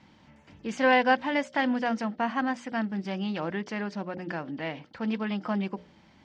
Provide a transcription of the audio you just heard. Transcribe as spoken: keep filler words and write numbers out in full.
이스라엘과 팔레스타인 무장정파 하마스 간 분쟁이 열흘째로 접어든 가운데 토니 블링컨 미국